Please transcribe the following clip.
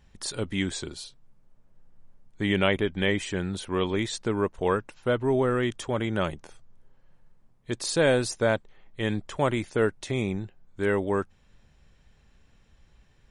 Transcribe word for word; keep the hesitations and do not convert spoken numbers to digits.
its abuses. The United Nations released the report February twenty-ninth. It says that in twenty thirteen there were